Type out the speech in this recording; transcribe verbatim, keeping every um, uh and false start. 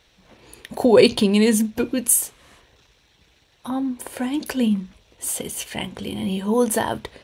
quaking in his boots. "I'm Franklin," says Franklin, and he holds out